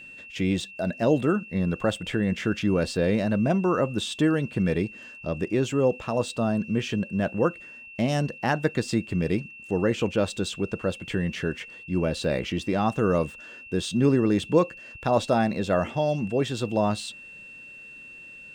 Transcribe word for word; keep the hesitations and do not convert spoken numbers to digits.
She's an elder in the Presbyterian Church U S A and a member of the steering committee of the Israel-Palestine Mission Network and advocacy committee for racial justice with the Presbyterian Church U S A. She's the author of this newly released book, Palestine is Our Home, Voices of Loss.